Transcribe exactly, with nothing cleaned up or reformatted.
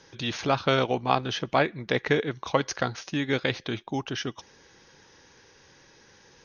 Die flache romanische Balkendecke im Kreuzgangstil gerecht durch gotische